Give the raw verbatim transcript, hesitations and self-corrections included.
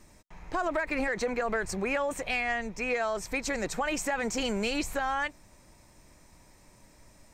Paula Brecken here at Jim Gilbert's Wheels and Deals, featuring the twenty seventeen Nissan